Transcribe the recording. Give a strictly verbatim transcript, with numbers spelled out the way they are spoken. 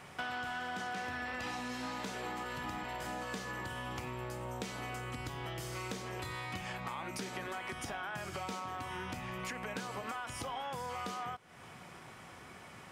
I'm ticking like a time bomb, tripping over my soul.